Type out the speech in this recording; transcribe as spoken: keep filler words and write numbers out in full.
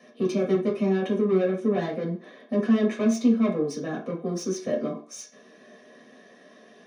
He tethered the cow to the wheel of the wagon and climbed rusty hobbles about the horse's fetlocks.